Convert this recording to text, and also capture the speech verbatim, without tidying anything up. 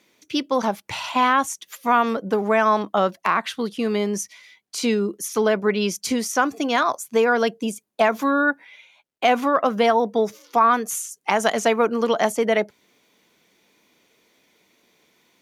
People have passed from the realm of actual humans to celebrities to something else. They are like these ever, ever available fonts. As, as I wrote in a little essay that I